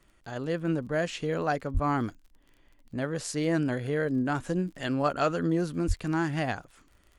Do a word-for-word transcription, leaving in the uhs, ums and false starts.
I live in the bresh here like a varmint, never seeing nor hearing nothing, and what other 'musements can I have?